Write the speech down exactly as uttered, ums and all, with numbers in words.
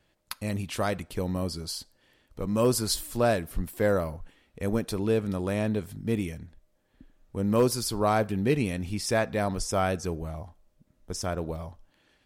and he tried to kill Moses. But Moses fled from Pharaoh and went to live in the land of Midian. When Moses arrived in Midian, he sat down beside a well, beside a well.